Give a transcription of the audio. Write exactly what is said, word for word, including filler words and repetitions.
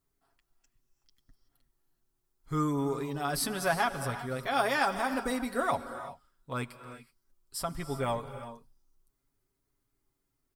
who, you know, as soon as that happens, like, you're like, oh, yeah, I'm having a baby girl. Like, some people go,